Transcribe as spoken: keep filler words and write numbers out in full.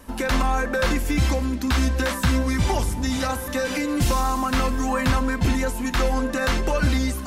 Kemal baby fi come to the test me. We bust the ass, Kevin Farmer no growing on me place. We don't tell police